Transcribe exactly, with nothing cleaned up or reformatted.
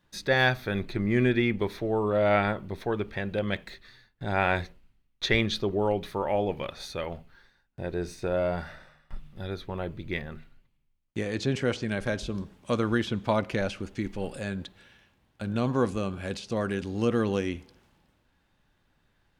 staff and community before uh, before the pandemic uh, changed the world for all of us. So that is uh, that is when I began. Yeah, it's interesting. I've had some other recent podcasts with people, and a number of them had started literally